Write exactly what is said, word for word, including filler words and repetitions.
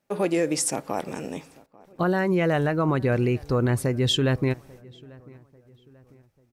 hogy ő vissza akar menni. A lány jelenleg a Magyar Légtornász Egyesületnél